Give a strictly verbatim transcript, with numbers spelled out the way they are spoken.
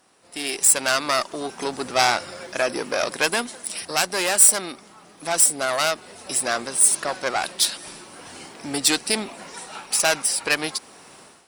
sa nama u klubu dva Radio Beograda. Lado, ja sam vas znala i znam vas kao pevača. Međutim, sad spremajući